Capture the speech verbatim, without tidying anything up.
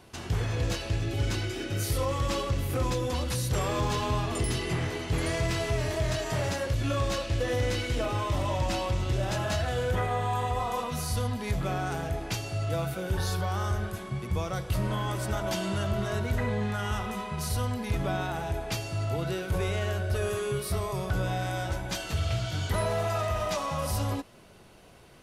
Försvann, det bara knas när de nämner din namn. Som de bär, och det vet du så väl.